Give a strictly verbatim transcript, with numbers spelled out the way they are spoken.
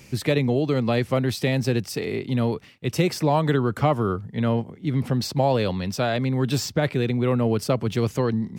who's getting older in life understands that it's, you know, it takes longer to recover, you know, even from small ailments. I mean, we're just speculating. We don't know what's up with Joe Thornton.